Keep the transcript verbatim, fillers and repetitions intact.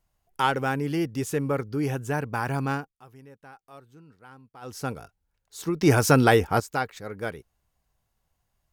आडवाणीले December दुई हजार बाह्रमा अभिनेता अर्जुन रामपालसँग श्रुति हसनलाई हस्ताक्षर गरे।